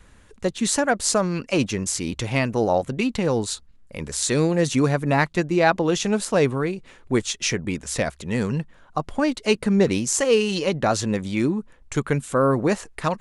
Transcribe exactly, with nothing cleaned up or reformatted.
that you set up some agency to handle all the details, and as soon as you have enacted the abolition of slavery, which should be this afternoon, appoint a committee, say a dozen of you, to confer with Count